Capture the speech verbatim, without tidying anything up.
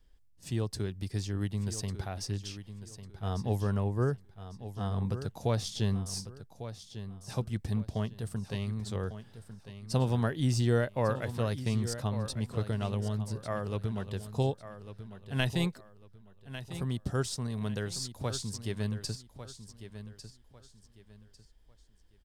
feel to it because you're reading the same passage um, over and over, um, over um, but the questions, um, but the questions help you pinpoint different things, or some of them are easier, or I feel like things come to me quicker, and other ones are a little bit more difficult. And I think, and I think for me personally, when there's questions given to questions given to